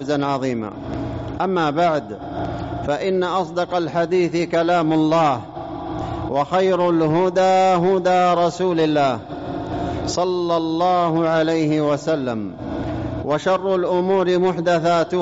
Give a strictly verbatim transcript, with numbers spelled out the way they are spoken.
فوزا عظيما. أما بعد، فإن أصدق الحديث كلام الله، وخير الهدى هدى رسول الله صلى الله عليه وسلم، وشر الأمور محدثاتها